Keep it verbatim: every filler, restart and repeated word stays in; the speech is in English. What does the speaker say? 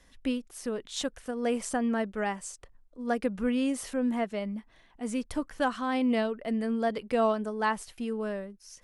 beat so it shook the lace on my breast, like a breeze from heaven, as he took the high note and then let it go on the last few words.